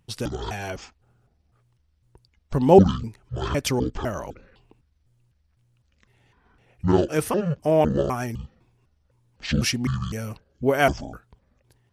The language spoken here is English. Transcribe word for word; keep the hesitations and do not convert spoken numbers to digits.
that I have promoting hetero apparel. Now, if I'm online, social media, wherever,